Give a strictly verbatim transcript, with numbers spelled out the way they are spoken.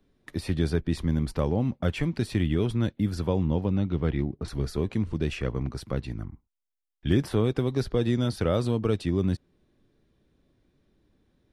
Сидя за письменным столом, о чем-то серьезно и взволнованно говорил с высоким худощавым господином. Лицо этого господина сразу обратило на